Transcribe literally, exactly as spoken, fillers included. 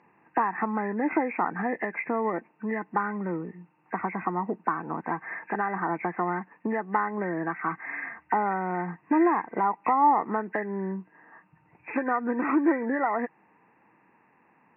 แต่ทำไมไม่เคยสอนให้ extrovert เงียบบ้างเลยแต่เขาจะคำว่าหุบปากเนาะแต่ก็นั่นแหละค่ะเราจะคำว่าเงียบบ้างเลยนะคะเอ่อนั่นแหละแล้วก็มันเป็นฟีนอเมนาหนึ่งที่เรา